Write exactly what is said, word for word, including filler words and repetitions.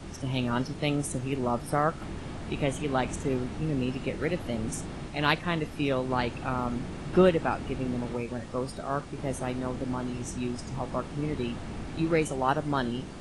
to hang on to things, so he loves Ark because he likes to, you know, me to get rid of things. And I kind of feel like um, good about giving them away when it goes to Ark because I know the money is used to help our community. You raise a lot of money